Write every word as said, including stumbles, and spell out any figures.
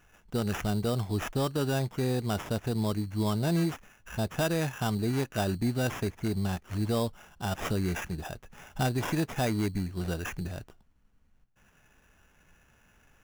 دانشمندان هشدار دادند که مصرف ماریجوانا نیز خطر حمله قلبی و سکته مغزی را افزایش می‌دهد. اردشیر طیبی گزارش می‌دهد.